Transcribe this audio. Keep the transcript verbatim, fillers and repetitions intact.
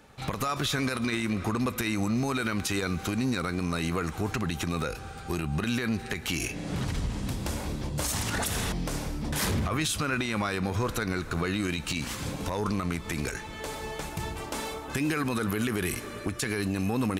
പ്രതാപ് ശങ്കറിനെയും കുടുംബത്തെയും ഉന്മൂലനം ചെയ്യാൻ തുനിഞ്ഞിറങ്ങുന്ന ഇവൾ കൂട്ടുപിടിക്കുന്നത് ഒരു ബ്രില്യൻ ടെക്കിയെ. അവിസ്മരണീയമായ മുഹൂർത്തങ്ങൾക്ക് വഴിയൊരുക്കി പൗർണമി തിങ്കൾ. തിങ്കൾ മുതൽ വെള്ളി വരെ ഉച്ചകഴിഞ്ഞ് മൂന്ന് മണി